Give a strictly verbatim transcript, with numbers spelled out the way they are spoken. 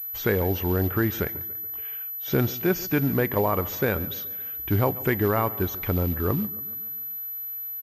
Sales were increasing. Since this didn't make a lot of sense, to help figure out this conundrum,